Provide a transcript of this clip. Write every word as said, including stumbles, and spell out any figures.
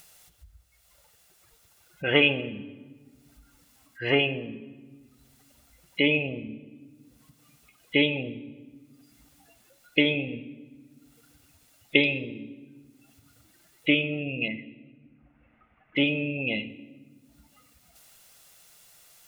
ring, ring, ding, ding, ping, ping, ding, ding.